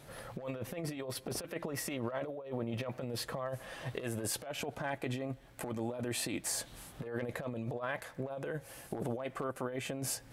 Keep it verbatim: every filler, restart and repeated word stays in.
One of the things that you'll specifically see right away when you jump in this car is the special packaging for the leather seats. They're going to come in black leather with white perforations